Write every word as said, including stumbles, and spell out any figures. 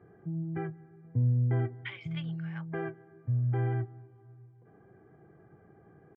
갈색인가요?